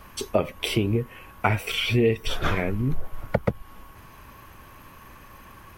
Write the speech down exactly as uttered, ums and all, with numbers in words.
of King Athelstan.